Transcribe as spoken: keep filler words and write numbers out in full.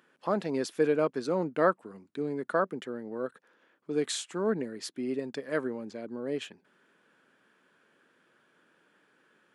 Ponting has fitted up his own darkroom, doing the carpentering work with extraordinary speed and to everyone's admiration.